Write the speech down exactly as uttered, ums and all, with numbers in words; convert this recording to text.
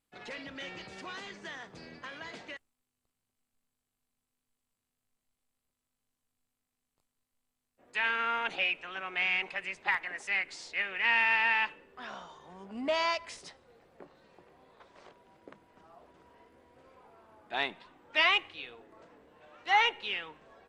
Can you make it twice? Uh, I like it. Don't hate the little man because he's packing a six-shooter. Oh, next. Thank you. Thank you. Thank you.